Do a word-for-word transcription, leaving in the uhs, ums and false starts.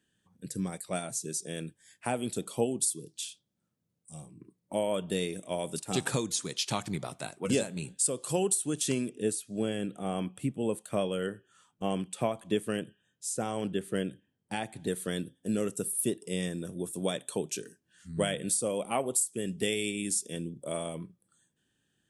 into my classes and having to code switch um, all day, all the time. To code switch. Talk to me about that. What does yeah. that mean? So code switching is when um, people of color um, talk different, sound different, act different in order to fit in with the white culture, mm-hmm. right? And so I would spend days and um,